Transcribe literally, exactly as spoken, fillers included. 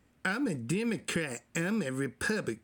I'm a Democrat. I'm a Republican.